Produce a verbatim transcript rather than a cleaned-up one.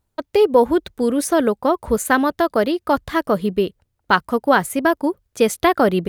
ମତେ ବହୁତ ପୁରୁଷଲୋକ ଖୋସାମତ କରି କଥା କହିବେ, ପାଖକୁ ଆସିବାକୁ ଚେଷ୍ଟା କରିବେ ।